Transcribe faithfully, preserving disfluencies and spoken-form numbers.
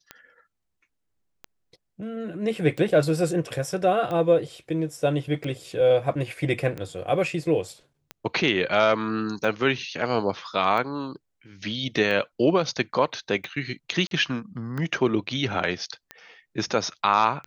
Hm, nicht wirklich. Also es ist Interesse da, aber ich bin jetzt da nicht wirklich, äh, habe nicht viele Kenntnisse. Aber schieß los. Okay, ähm, dann würde ich dich einfach mal fragen, wie der oberste Gott der Grieche- griechischen Mythologie heißt. Ist das A.